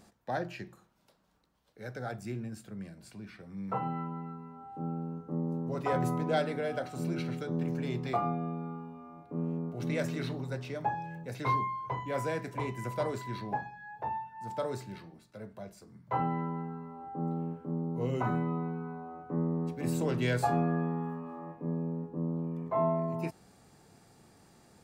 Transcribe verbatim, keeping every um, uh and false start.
пальчик — это отдельный инструмент. Слышим. Вот я без педали играю, так что слышно, что это три флейты. Потому что я слежу. Зачем? Я слежу. Я за этой флейтой, за второй слежу. За второй слежу. С вторым пальцем. Ой. Теперь соль диез.